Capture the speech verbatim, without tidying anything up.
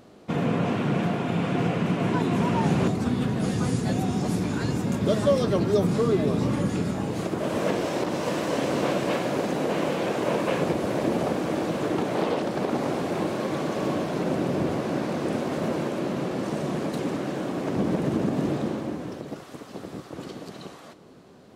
That sounds like a real furry one.